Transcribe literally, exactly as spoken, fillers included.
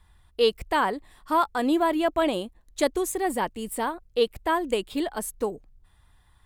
एकताल हा अनिवार्यपणे चतुस्र जातीचा एकताल देखील असतो.